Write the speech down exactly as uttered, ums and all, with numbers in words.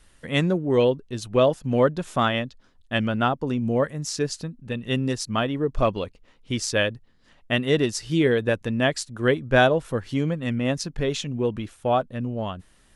In the world is wealth more defiant and monopoly more insistent than in this mighty republic, he said, and it is here that the next great battle for human emancipation will be fought and won.